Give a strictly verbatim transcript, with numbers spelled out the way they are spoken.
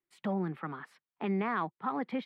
stolen from us. And now, politicians